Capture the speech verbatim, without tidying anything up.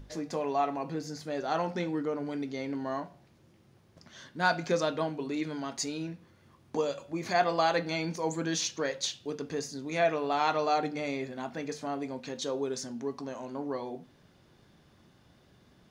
actually told a lot of my businessmen, I don't think we're going to win the game tomorrow. Not because I don't believe in my team, but we've had a lot of games over this stretch with the Pistons. We had a lot, a lot of games, and I think it's finally going to catch up with us in Brooklyn on the road.